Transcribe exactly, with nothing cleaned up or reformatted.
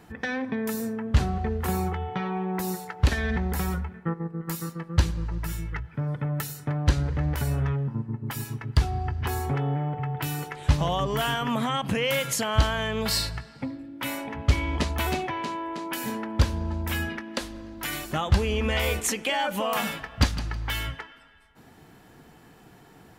All them happy times that we made together.